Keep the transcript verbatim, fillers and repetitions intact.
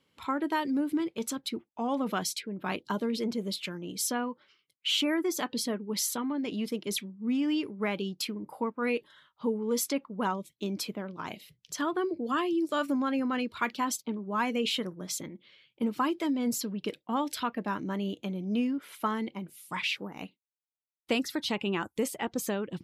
part of that movement, it's up to all of us to invite others into this journey. So share this episode with someone that you think is really ready to incorporate holistic wealth into their life. Tell them why you love the Money on Money podcast and why they should listen. Invite them in so we could all talk about money in a new, fun, and fresh way. Thanks for checking out this episode of